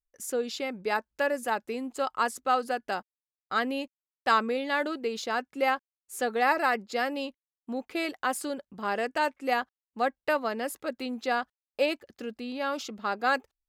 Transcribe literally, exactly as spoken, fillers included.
सयशें ब्यात्तर जातींचो आस्पाव जाता आनी तामिळनाडू देशांतल्या सगळ्या राज्यांनी मुखेल आसून भारतांतल्या वट्ट वनस्पतींच्या एक तृतियांश भागांत